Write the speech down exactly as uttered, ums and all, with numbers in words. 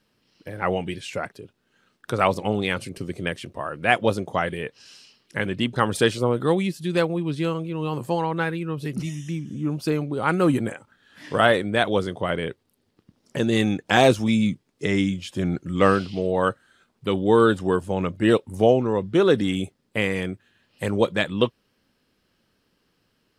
and I won't be distracted because I was only answering to the connection part. That wasn't quite it. And the deep conversations, I'm like, girl, we used to do that when we was young, you know, on the phone all night. You know what I'm saying? D V D, you know what I'm saying? I know you now. Right. And that wasn't quite it. And then as we aged and learned more, the words were vulnerabil- vulnerability and and what that looked